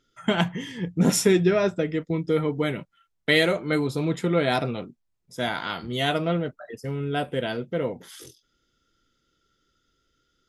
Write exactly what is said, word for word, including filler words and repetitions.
No sé yo hasta qué punto es bueno, pero me gustó mucho lo de Arnold. O sea, a mí Arnold me parece un lateral, pero